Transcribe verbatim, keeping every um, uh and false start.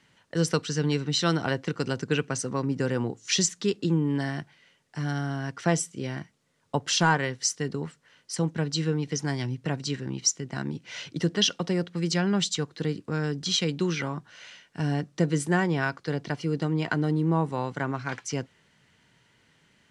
Został przeze mnie wymyślony, ale tylko dlatego, że pasował mi do rymu. Wszystkie inne e, kwestie, obszary wstydów są prawdziwymi wyznaniami, prawdziwymi wstydami. I to też o tej odpowiedzialności, o której e, dzisiaj dużo, e, te wyznania, które trafiły do mnie anonimowo w ramach akcji